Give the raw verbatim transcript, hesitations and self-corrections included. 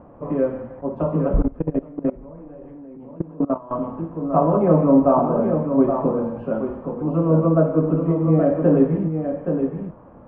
od czasu zakończenia zimnej w salonie oglądamy wojskowy sprzęt. Możemy oglądać go codziennie w telewizji, w telewizji.